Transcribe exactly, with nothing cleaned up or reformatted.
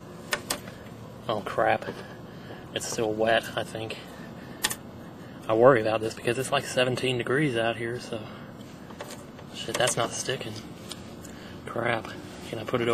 Oh crap. It's still wet, I think. I worry about this because it's like seventeen degrees out here, so... Shit, that's not sticking. Crap. Can I put it over?